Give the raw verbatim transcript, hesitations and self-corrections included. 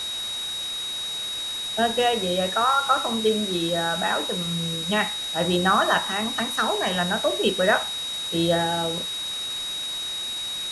OK, vậy có có thông tin gì, ờ, báo giùm nha, tại vì nó là tháng tháng sáu này là nó tốt nghiệp rồi đó, thì, ờ